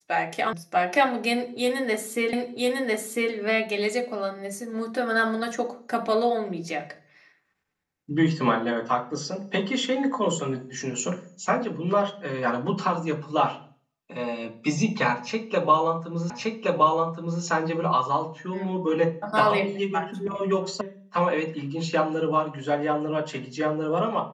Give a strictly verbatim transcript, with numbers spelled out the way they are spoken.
Belki belki ama gen yeni nesil yeni nesil ve gelecek olan nesil muhtemelen buna çok kapalı olmayacak. Büyük ihtimalle evet haklısın. Peki şey ne konusunda ne düşünüyorsun? Sence bunlar e, yani bu tarz yapılar e, bizi gerçekle bağlantımızı gerçekle bağlantımızı sence böyle azaltıyor mu? Böyle daha mı iyiye götürüyor yoksa tamam evet ilginç yanları var, güzel yanları var, çekici yanları var ama